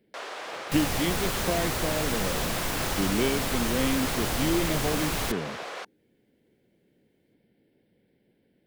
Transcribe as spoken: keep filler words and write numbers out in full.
Through Jesus Christ our Lord, who lives and reigns with you in the Holy Spirit,